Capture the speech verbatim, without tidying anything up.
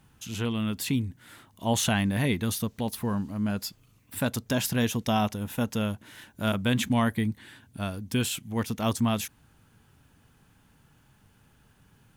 Ze zullen het zien als zijnde, hey, dat is dat platform met vette testresultaten en vette uh, benchmarking. Uh, dus wordt het automatisch